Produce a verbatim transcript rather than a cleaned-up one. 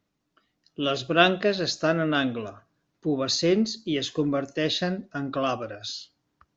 Les branques estan en angle, pubescents i es converteixen en glabres.